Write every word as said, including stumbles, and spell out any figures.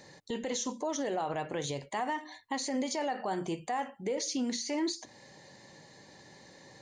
El pressupost de l'obra projectada ascendeix a la quantitat de cinc-cents